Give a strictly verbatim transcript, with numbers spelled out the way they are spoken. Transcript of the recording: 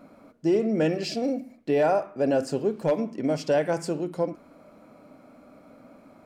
den Menschen, der, wenn er zurückkommt, immer stärker zurückkommt,